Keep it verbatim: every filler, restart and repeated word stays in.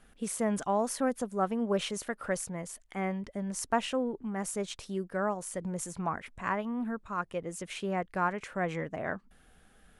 He sends all sorts of loving wishes for Christmas, and a special message to you girls, said Missus March, patting her pocket as if she had got a treasure there.